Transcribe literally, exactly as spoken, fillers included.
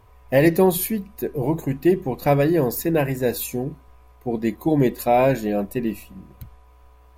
Elle est ensuite recrutée pour travailler en scénarisation pour des courts-métrages et un téléfilm.